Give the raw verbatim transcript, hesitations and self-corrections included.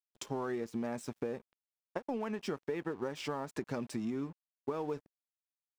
notorious Mass Effect? Ever wanted your favorite restaurants to come to you? Well, with